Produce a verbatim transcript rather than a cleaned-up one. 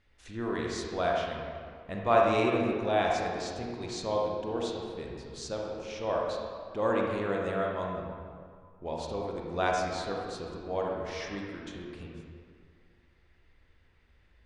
furious splashing, and by the aid of the glass I distinctly saw the dorsal fins of several sharks darting here and there among them, whilst over the glassy surface of the water a shriek or two came